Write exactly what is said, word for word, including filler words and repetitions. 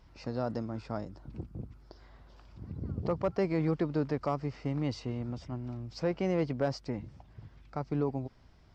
शहजाद अहमद शाहिद तो पता है कि यूट्यूब के उत्ते काफ़ी फेमस है, मसलन सराइकियां दे विच बेस्ट है, काफ़ी लोगों को